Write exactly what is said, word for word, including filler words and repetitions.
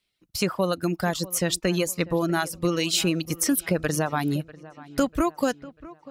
Психологам кажется, что если бы у нас было еще и медицинское образование, то проку от